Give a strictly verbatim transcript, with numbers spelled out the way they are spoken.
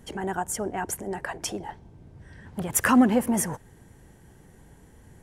Ich meine Ration Erbsen in der Kantine. Und jetzt komm und hilf mir suchen.